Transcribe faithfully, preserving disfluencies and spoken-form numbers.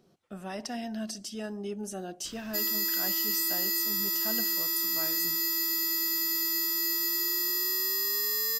Weiterhin hatte Dian neben seiner Tierhaltung reichlich Salz und Metalle vorzuweisen.